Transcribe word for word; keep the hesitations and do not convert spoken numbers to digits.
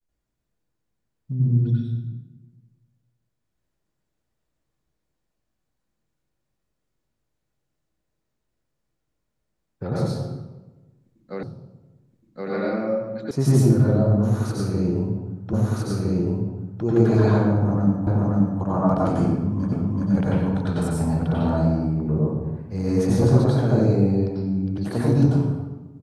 Mm, ¿Sabes? Ahora, ahora, ¿me Sí, sí, sí, perdón, no fue eso lo que digo. No fue eso lo que digo. Tuve que viajar por una, por una, por una parte y me, me perdí un poquito la señal, perdón ahí, bro. Eh, ¿se puede pasar la del, del caldito?